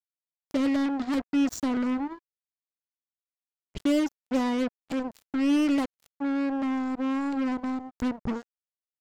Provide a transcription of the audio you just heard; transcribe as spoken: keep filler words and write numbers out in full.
Shalom, happy Shalom. Praise Drive in Sri Lakshmi Narayanan Temple.